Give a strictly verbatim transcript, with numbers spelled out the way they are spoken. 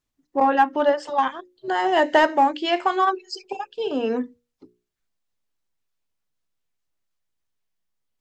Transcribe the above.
For olhar por esse lado, né? É até bom que economiza um pouquinho.